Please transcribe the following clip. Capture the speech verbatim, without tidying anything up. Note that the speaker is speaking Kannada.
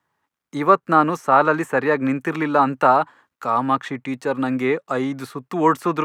ಇವತ್ ನಾನು ಸಾಲಲ್ಲಿ ಸರ್ಯಾಗ್ ನಿಂತಿರ್ಲಿಲ್ಲ ಅಂತ ಕಾಮಾಕ್ಷಿ ಟೀಚರ್ ನಂಗೆ ಐದ್ ಸುತ್ತ್ ಓಡ್ಸುದ್ರು.